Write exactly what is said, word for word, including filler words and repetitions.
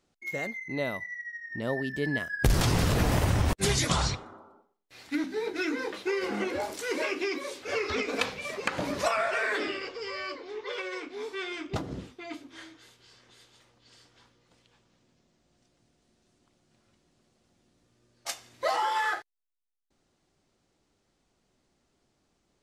Then? No. No, we did not.